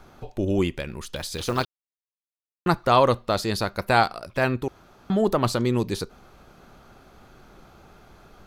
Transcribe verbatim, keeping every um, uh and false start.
loppuhuipennus tässä. Se on kannattaa odottaa siihen saakka. Tämä, tämä tulee muutamassa minuutissa